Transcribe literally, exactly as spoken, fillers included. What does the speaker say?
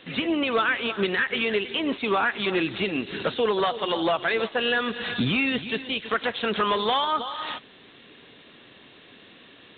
Jinni wa min a'yunil insi wa a'yunil jinn. Rasulullah sallallahu alaihi wasallam used to seek protection from Allah